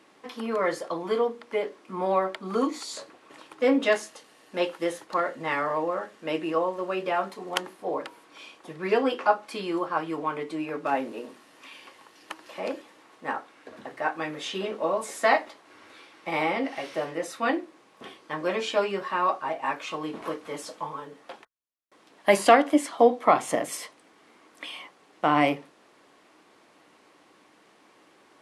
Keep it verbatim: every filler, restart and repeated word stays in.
yours a little bit more loose, then just make this part narrower, maybe all the way down to one-fourth. It's really up to you how you want to do your binding. Okay, now I've got my machine all set, and I've done this one. I'm going to show you how I actually put this on. I start this whole process by